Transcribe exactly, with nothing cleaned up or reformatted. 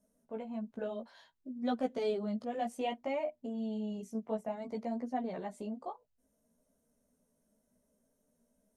Por ejemplo, lo que te digo, entro a las siete y supuestamente tengo que salir a las cinco.